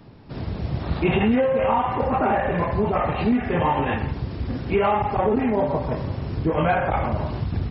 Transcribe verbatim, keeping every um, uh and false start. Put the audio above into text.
इसलिए कि आपको पता है कि मकबूजा कश्मीर के मामले में ईरान का वही मौक़िफ़ है जो अमेरिका का मौक़िफ़ है।